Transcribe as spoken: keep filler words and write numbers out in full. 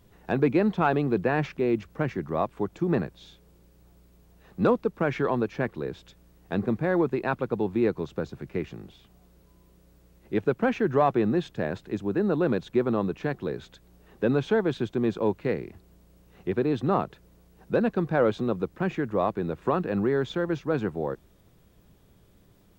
and begin timing the dash gauge pressure drop for two minutes. Note the pressure on the checklist and compare with the applicable vehicle specifications. If the pressure drop in this test is within the limits given on the checklist, then the service system is okay. If it is not, then a comparison of the pressure drop in the front and rear service reservoir